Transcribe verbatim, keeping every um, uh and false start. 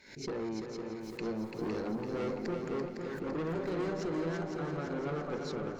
Si quisiéramos de esto, lo primero que haría sería amarrar a la persona.